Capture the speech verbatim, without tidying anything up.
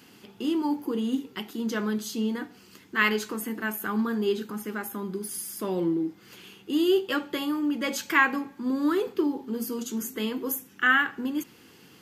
e Mucuri, aqui em Diamantina, na área de concentração, manejo e conservação do solo. E eu tenho me dedicado muito nos últimos tempos a ministrar